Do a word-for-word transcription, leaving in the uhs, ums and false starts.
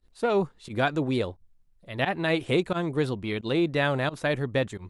So she got the wheel. And at night, Hakon Grizzlebeard laid down outside her bedroom,